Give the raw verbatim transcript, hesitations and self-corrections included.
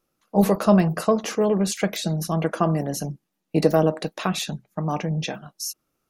Overcoming cultural restrictions under communism, he developed a passion for modern jazz.